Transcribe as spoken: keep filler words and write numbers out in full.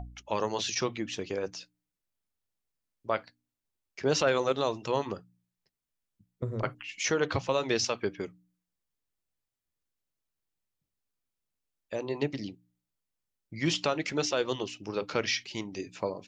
Aroması çok yüksek, evet. Bak. Kümes hayvanlarını aldın, tamam mı? Hı hı. Bak şöyle kafadan bir hesap yapıyorum. Yani ne bileyim. yüz tane kümes hayvanın olsun. Burada karışık hindi falan